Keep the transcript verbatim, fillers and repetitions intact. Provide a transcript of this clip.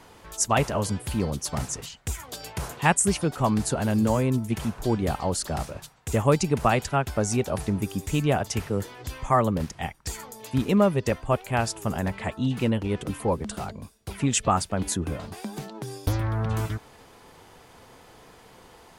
zweitausendvierundzwanzig. Herzlich willkommen zu einer neuen Wikipedia-Ausgabe. Der heutige Beitrag basiert auf dem Wikipedia-Artikel Parliament Act. Wie immer wird der Podcast von einer K I generiert und vorgetragen. Viel Spaß beim Zuhören.